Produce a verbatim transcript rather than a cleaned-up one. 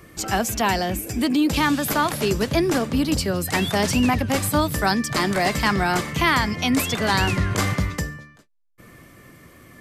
Of Stylus, the new Canvas selfie with inbuilt beauty tools and thirteen megapixel front and rear camera. Can Instaglam.